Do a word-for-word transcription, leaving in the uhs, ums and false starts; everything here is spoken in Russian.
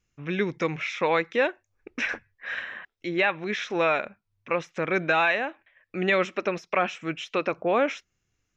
в лютом шоке. И я вышла просто рыдая. Меня уже потом спрашивают, что такое.